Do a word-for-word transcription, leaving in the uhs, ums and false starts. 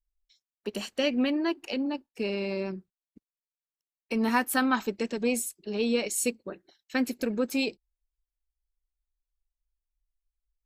بتحتاج منك انك آه، انها تسمع في الداتابيز اللي هي السيكوال. فانت بتربطي